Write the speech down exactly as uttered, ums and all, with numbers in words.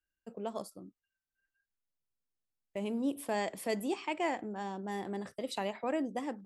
كلها اصلا. فاهمني؟ ف... فدي حاجه ما ما, ما نختلفش عليها. حوار الذهب